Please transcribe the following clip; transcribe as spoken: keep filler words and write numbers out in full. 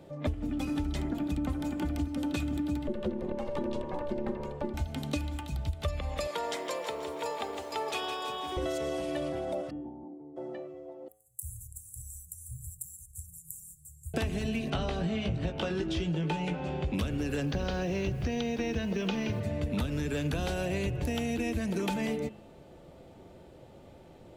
पहली आहें है पलछिन में, मन रंगा है तेरे रंग में, मन रंगा है तेरे रंग में।